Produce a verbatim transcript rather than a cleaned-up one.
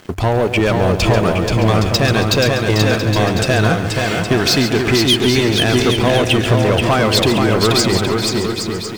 Apologia Montana, Montana Tech in Montana. He received a P H D in anthropology from the Ohio State University.